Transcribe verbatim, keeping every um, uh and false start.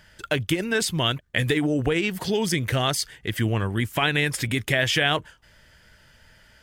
again this month, and they will waive closing costs if you want to refinance to get cash out.